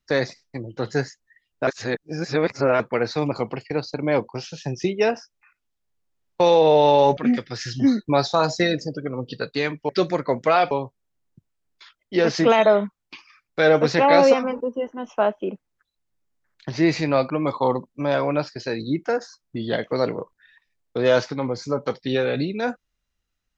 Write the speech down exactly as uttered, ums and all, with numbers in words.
estoy haciendo. Entonces, se, se ve exagerado, por eso mejor prefiero hacerme o cosas sencillas o porque pues es más fácil, siento que no me quita tiempo, todo por comprar o- y Pues así. claro, Pero pues pues si claro, acaso, obviamente sí es más fácil. sí, si no, a lo mejor me hago unas quesadillitas y ya con algo. Pues ya es que nomás es la tortilla de harina